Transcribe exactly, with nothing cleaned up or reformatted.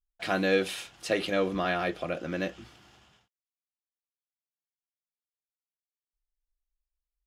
kind of taking over my iPod at the minute.